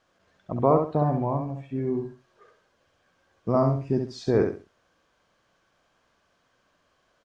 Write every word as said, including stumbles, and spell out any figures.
"About time one of you lunkheads said."